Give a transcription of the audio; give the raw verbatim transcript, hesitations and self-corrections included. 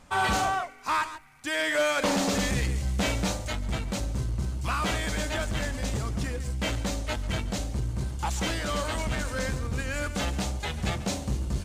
Hot diggity. My baby just gave me a kiss. I sweet ruby red lips.